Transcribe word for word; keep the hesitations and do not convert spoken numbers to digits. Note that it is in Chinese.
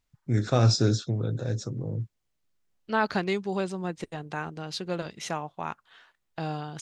理发师出门带怎么？那肯定不会这么简单的，是个冷笑话。呃，